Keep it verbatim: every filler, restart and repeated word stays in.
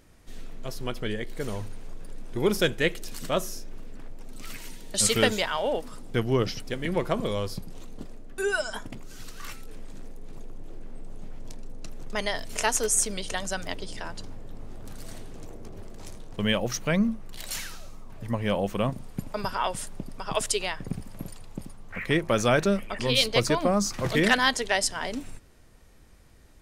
Achso, manchmal die Ecke, genau. Du wurdest entdeckt. Was? Das steht bei mir auch. Der Wurscht. Die haben irgendwo Kameras. Meine Klasse ist ziemlich langsam, merke ich gerade. Sollen wir hier aufsprengen? Ich mache hier auf, oder? Oh, mach auf. Mach auf, Digga. Okay, beiseite. Okay, sonst passiert was. Okay. Und Granate gleich rein.